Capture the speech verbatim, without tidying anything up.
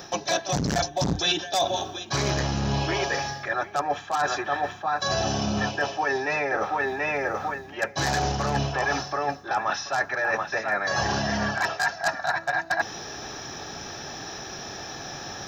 porque tú eres bombito. Viste que no estamos fácil, estamos fácil. Este fue el negro, fue el negro. Y esperen pronto, esperen pronto la masacre de este género.